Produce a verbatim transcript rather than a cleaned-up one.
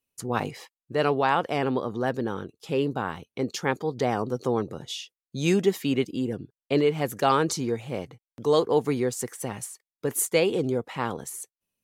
wife. Then a wild animal of Lebanon came by and trampled down the thorn bush. You defeated Edom, and it has gone to your head. Gloat over your success, but stay in your palace.